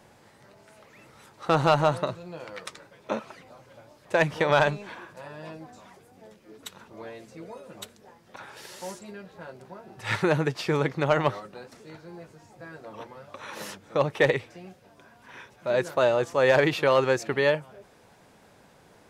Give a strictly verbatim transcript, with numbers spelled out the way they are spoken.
Thank you, man. And twenty-one. fourteen and one. Now that you look normal. Okay. Let's play, let's play. Jag vill köra det bäst grupper.